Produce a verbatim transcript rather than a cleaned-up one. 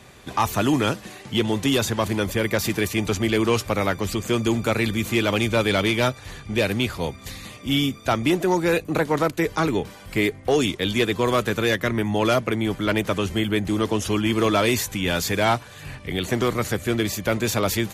Azaluna, y en Montilla se va a financiar casi trescientos mil euros para la construcción de un carril bici en la avenida de la Vega de Armijo. Y también tengo que recordarte algo, que hoy, el Día de Córdoba, te trae a Carmen Mola, Premio Planeta dos mil veintiuno, con su libro La Bestia. Será en el centro de recepción de visitantes a las siete